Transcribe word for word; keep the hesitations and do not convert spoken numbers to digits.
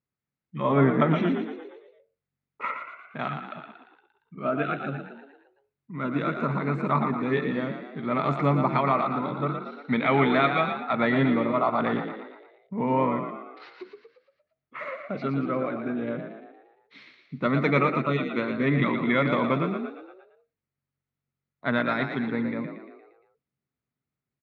هو ما بيفهمش؟ يع ما دي أكتر ما دي أكتر حاجة الصراحة بتضايقني يعني، اللي أنا أصلًا باحاول على قد ما أقدر من أول لعبة أبيّن له أنا بالعب على إيه، وهو عشان نروّق الدنيا يعني. طب أنت جرّبت طيب بينج أو بلياردو أو بادل؟ أنا لعيب في البينج أوي.